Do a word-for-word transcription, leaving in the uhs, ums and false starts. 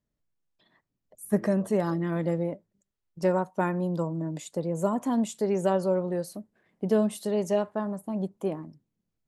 Sıkıntı yani öyle bir cevap vermeyeyim de olmuyor müşteriye. Zaten müşteriyi zar zor buluyorsun. Bir de o müşteriye cevap vermesen gitti yani.